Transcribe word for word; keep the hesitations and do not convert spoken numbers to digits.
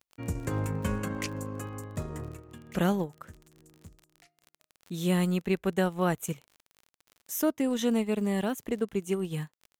Пролог. Я не преподаватель. Сотый уже, наверное, раз предупредил я.